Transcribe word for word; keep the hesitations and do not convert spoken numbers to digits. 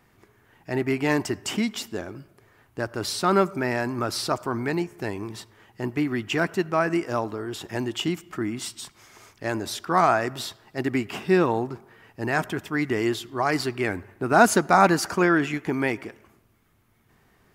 And he began to teach them that the Son of Man must suffer many things and be rejected by the elders and the chief priests and the scribes, and to be killed, and after three days rise again. Now that's about as clear as you can make it.